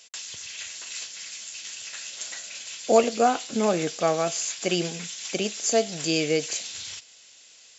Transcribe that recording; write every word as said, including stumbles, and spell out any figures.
ольга новикова стрим тридцать девять